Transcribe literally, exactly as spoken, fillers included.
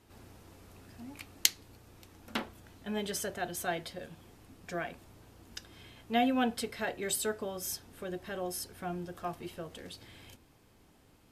Okay. And then just set that aside to dry. Now you want to cut your circles for the petals from the coffee filters.